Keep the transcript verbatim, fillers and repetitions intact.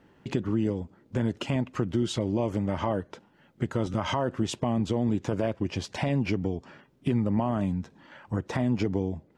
make it real, then it can't produce a love in the heart, because the heart responds only to that which is tangible in the mind, or tangible